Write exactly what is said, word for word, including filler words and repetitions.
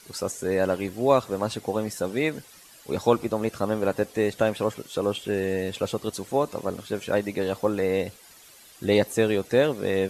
מבוסס על הריווח ומה שקורה מסביב. הוא יכול פתאום להתחמם ולתת שתיים שלוש שלשות רצופות, אבל אני חושב שאיידיגר יכול לייצר יותר,